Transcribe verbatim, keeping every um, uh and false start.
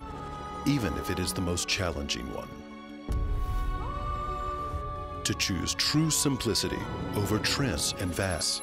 even if it is the most challenging one. To choose true simplicity over trends and fads.